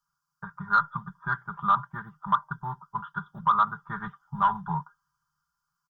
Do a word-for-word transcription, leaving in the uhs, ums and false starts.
Es gehört zum Bezirk des Landgerichts Magdeburg und des Oberlandesgerichts Naumburg.